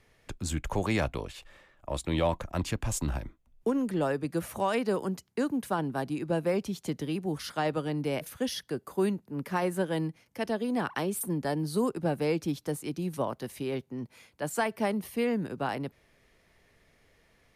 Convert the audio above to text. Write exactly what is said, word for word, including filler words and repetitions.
Südkorea durch. Aus New York, Antje Passenheim. Ungläubige Freude und irgendwann war die überwältigte Drehbuchschreiberin der frisch gekrönten Kaiserin Katharina Eisen dann so überwältigt, dass ihr die Worte fehlten. Das sei kein Film über eine